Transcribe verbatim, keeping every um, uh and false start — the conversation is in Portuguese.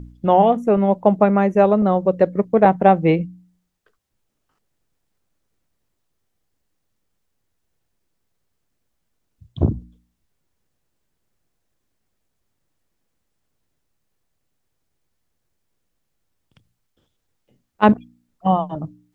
Nossa, eu não acompanho mais ela, não. Vou até procurar para ver. A- ah.